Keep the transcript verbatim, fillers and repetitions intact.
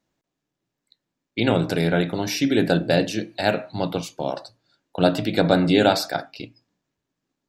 Inoltre era riconoscibile dal badge Air Motorsport, con la tipica bandiera a scacchi.